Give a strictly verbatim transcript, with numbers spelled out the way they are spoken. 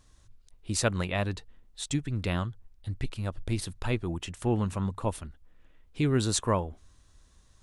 he suddenly added, stooping down and picking up a piece of paper which had fallen from the coffin. "Here is a scroll."